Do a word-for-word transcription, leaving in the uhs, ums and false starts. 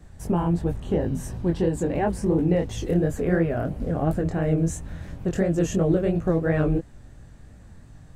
Moms with kids, which is an absolute niche in this area. You know, oftentimes the transitional living program